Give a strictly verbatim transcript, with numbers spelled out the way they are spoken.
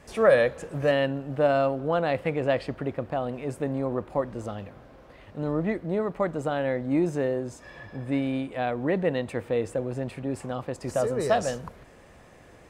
strict, then the one I think is actually pretty compelling is the New Report Designer. And the review, New Report Designer uses the uh, ribbon interface that was introduced in Office two thousand seven. Serious?